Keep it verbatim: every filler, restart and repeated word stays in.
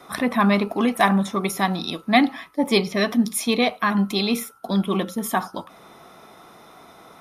სამხრეთ-ამერიკული წარმოშობისანი იყვნენ და ძირითადად მცირე ანტილის კუნძულებზე სახლობდნენ.